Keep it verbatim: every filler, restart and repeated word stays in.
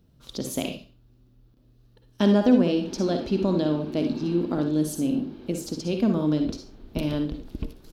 to say. Another way to let people know that you are listening is to take a moment and